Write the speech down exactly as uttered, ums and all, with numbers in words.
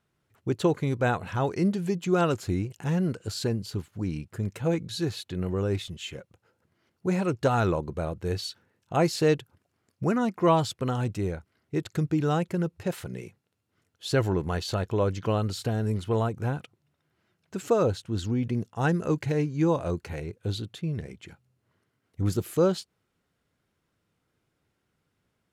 We're talking about how individuality and a sense of we can coexist in a relationship. We had a dialogue about this. I said, when I grasp an idea, it can be like an epiphany. Several of my psychological understandings were like that. The first was reading I'm Okay, You're Okay as a teenager. It was the first